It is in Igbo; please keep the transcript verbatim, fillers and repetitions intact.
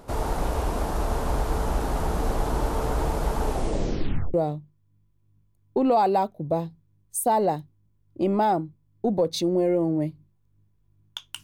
Ụlọ Alakụba, Salah, Imam, ụbọchị nnwere onwe.